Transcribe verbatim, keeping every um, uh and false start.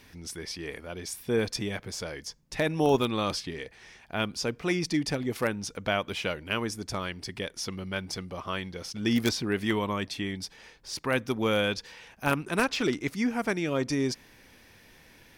this year. That is thirty episodes, ten more than last year. Um, so please do tell your friends about the show. Now is the time to get some momentum behind us. Leave us a review on iTunes, spread the word. Um, and actually, if you have any ideas